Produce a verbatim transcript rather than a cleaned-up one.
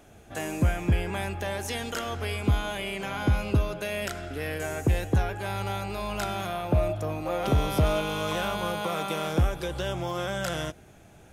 Tengo en mi mente sin ropa imaginándote. Llega que estás ganando, la aguanto más. Tú solo llamas pa' que haga que te mueva.